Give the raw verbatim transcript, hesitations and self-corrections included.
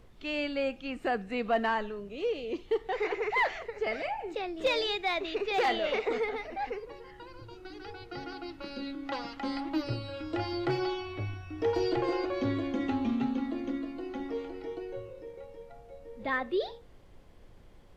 केले की सब्जी बना लूंगी। चले चलिए दादी चलो। दादी